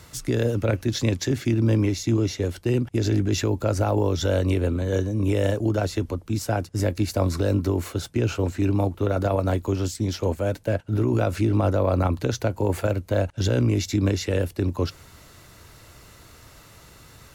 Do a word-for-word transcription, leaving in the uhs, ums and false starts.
Praktycznie trzy firmy mieściły się w tym. Jeżeli by się okazało, że nie wiem, nie uda się podpisać z jakichś tam względów z pierwszą firmą, która dała najkorzystniejszą ofertę, druga firma dała nam też taką ofertę, że mieścimy się w tym koszcie.